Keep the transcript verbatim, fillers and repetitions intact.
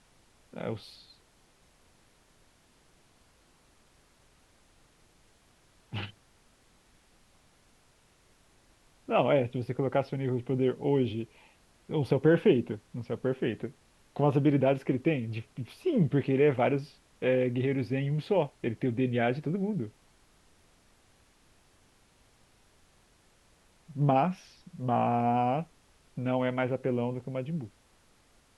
É, os... Não, é, se você colocar seu nível de poder hoje, um céu perfeito, um céu perfeito. Com as habilidades que ele tem, de- sim, porque ele é vários é, guerreiros em um só. Ele tem o D N A de todo mundo. Mas, mas, não é mais apelão do que o Majin Buu.